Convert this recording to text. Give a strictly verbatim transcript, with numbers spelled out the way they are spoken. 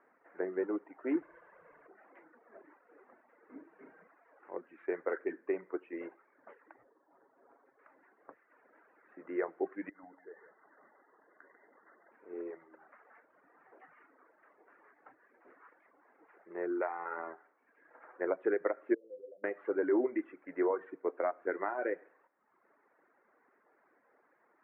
Benvenuti qui. Oggi sembra che il tempo ci, ci dia un po' più di luce. E nella, nella celebrazione della messa delle undici, chi di voi si potrà fermare